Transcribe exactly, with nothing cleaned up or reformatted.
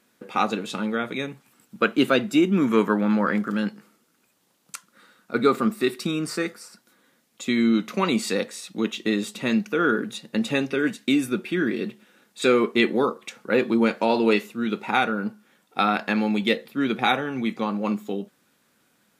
positive sine graph again. But if I did move over one more increment, I would go from fifteen sixths to twenty-six, which is ten thirds, and ten thirds is the period, so it worked, right? We went all the way through the pattern, uh, and when we get through the pattern, we've gone one full.